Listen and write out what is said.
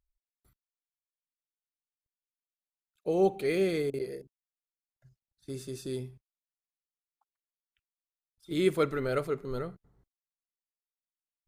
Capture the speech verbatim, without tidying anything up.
Ok. Sí, sí, sí. Sí, fue el primero, fue el primero.